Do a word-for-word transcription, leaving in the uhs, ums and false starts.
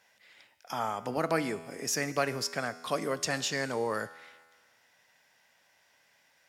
Uh, but what about you? Is there anybody who's kind of caught your attention or